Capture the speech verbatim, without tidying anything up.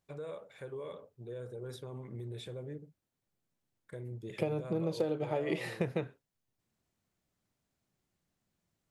واحدة حلوة اللي هي تقريبا اسمها منة شلبي، كان كانت بيحبها منة بقى شلبي وبتاع حقيقي. و...